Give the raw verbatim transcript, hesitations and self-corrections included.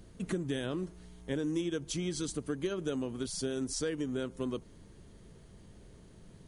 condemned and in need of Jesus to forgive them of their sins, saving them from the